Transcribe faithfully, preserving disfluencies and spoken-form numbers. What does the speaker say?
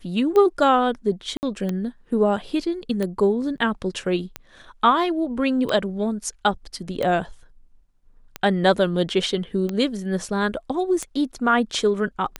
You will guard the children who are hidden in the golden apple tree. I will bring you at once up to the earth. Another magician who lives in this land always eats my children up.